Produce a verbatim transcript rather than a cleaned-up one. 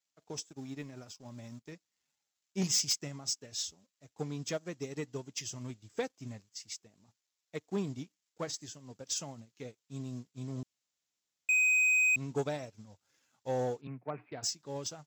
a costruire nella sua mente il sistema stesso e comincia a vedere dove ci sono i difetti nel sistema. E quindi queste sono persone che in, in un in governo o in qualsiasi cosa